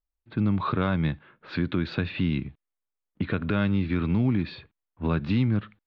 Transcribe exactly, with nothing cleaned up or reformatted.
в храме Святой Софии. И когда они вернулись, Владимир